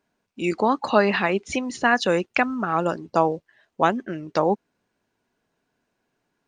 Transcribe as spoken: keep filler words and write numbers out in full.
如果佢喺尖沙咀金馬倫道搵唔到